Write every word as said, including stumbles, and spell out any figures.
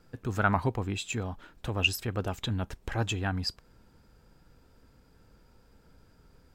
Tu w ramach opowieści o Towarzystwie Badawczym nad Pradziejami